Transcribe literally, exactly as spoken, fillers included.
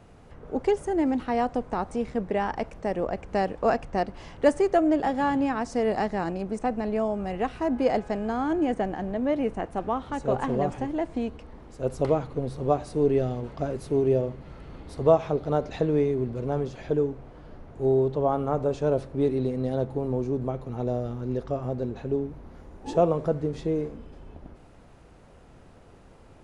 وكل سنة من حياته بتعطيه خبرة أكثر وأكثر وأكثر. رصيده من الأغاني عشر أغاني. بيسعدنا اليوم نرحب بالفنان يزن النمر. يسعد صباحك وأهلا وسهلا فيك. يسعد صباحكم وصباح سوريا وقائد سوريا، صباح القناة الحلوة والبرنامج الحلو، وطبعا هذا شرف كبير لي إني أنا أكون موجود معكم على اللقاء هذا الحلو. إن شاء الله نقدم شيء